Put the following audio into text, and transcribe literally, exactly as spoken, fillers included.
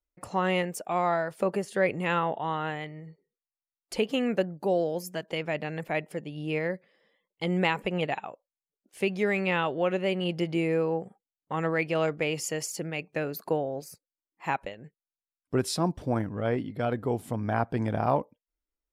clients are focused right now on taking the goals that they've identified for the year and mapping it out, figuring out what do they need to do on a regular basis to make those goals happen. But at some point, right, you got to go from mapping it out